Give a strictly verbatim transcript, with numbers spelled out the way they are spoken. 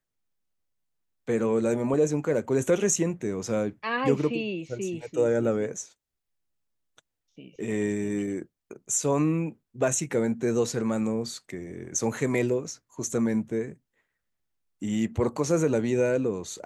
Pero la de Memorias de un Caracol está reciente, o sea, yo Ay, creo que sí, al sí, cine sí, todavía sí, la sí, ves. sí, sí, sí, mucho. Eh, Son básicamente dos hermanos que son gemelos, justamente, y por cosas de la vida los